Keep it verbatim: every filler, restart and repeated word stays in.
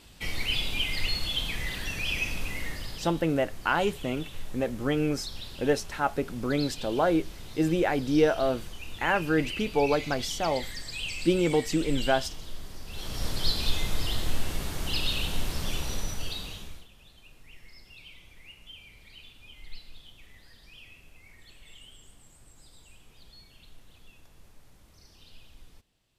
Something that I think, and that brings, or this topic brings to light, is the idea of average people like myself being able to invest.